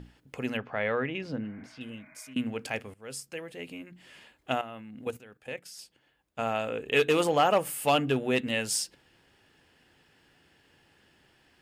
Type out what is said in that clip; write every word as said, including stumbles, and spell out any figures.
putting their priorities and seeing, seeing what type of risks they were taking um, with their picks. Uh, it, it was a lot of fun to witness